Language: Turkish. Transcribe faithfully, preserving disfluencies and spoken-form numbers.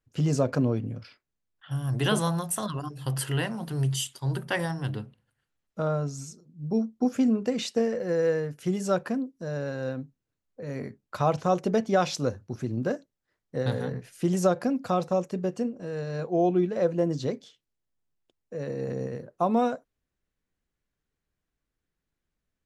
Filiz Akın oynuyor. Ha, biraz anlatsana, ben hatırlayamadım, hiç tanıdık da gelmedi. Ee, z- Bu, bu filmde işte e, Filiz Akın, e, e, Kartal Tibet yaşlı bu filmde. Hı hı. E, Filiz Akın Kartal Tibet'in e, oğluyla evlenecek. E, ama